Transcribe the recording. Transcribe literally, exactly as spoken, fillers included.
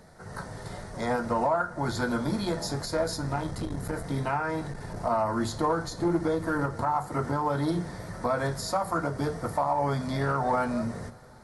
And the Lark was an immediate success in nineteen fifty-nine, uh, restored Studebaker to profitability, but it suffered a bit the following year when